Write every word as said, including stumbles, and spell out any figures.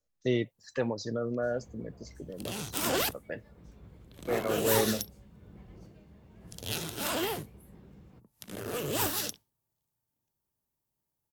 Sí, pues te emocionas más, te metes como más en el papel. Pero bueno.